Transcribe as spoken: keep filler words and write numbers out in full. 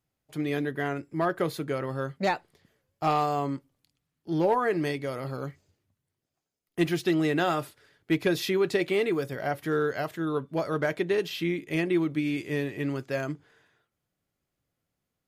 from the underground. Marcos will go to her. Yeah. Um, Lauren may go to her. Interestingly enough, because she would take Andy with her after after what Rebecca did. She Andy would be in, in with them.